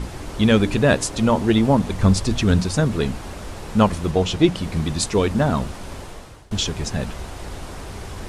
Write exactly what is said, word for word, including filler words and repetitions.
You know, the cadets do not really want the Constituent Assembly. Not if the Bolsheviki can be destroyed now. He shook his head.